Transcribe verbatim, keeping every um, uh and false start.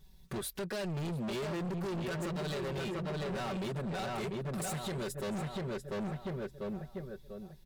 పుస్తకాన్ని నేనెందుకు ఇంకా చదవలేదని చదవలేదా మీద నాకే అసహ్యం వేస్తోంది అసహ్యం వేస్తోంది అసహ్యం వేస్తోంది అసహ్యం వేస్తోంది